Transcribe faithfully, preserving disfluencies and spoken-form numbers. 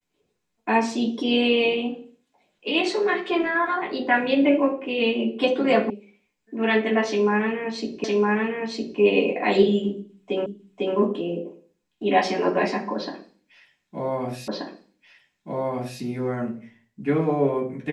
Así que eso más que nada, y también tengo que, que estudiar durante la semana, así que, semana, así que ahí ten- tengo que ir haciendo todas esas cosas. Oh, s- cosas. oh, sí, weón. Yo